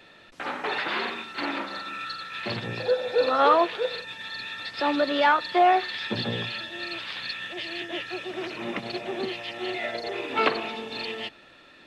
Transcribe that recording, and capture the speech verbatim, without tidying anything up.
Hello? Somebody out there?